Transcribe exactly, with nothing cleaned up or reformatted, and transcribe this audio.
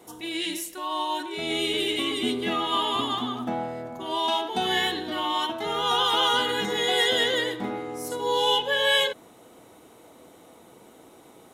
Visto niña como en la tarde sube.